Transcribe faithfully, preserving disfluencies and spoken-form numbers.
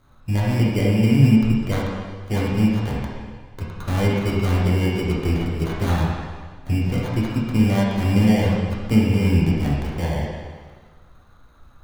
Now the dynamic is up for an instant. The cars go down the edge of the base of the sky, and just as quickly as the minute, the wind began to fall.